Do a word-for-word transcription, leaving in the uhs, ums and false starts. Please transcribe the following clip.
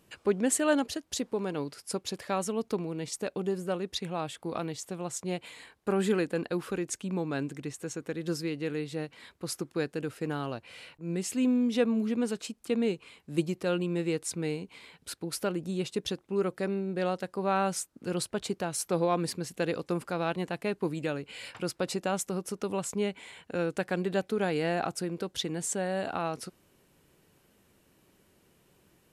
Pojďme si ale napřed připomenout, co předcházelo tomu, než jste odevzdali přihlášku a než jste vlastně prožili ten euforický moment, kdy jste se tedy dozvěděli, že postupujete do finále. Myslím, že můžeme začít těmi viditelnými věcmi. Spousta lidí ještě před půl rokem byla taková rozpačitá z toho, a my jsme si tady o tom v kavárně také povídali, rozpačitá z toho, co to vlastně ta kandidatura je a co jim to přinese a co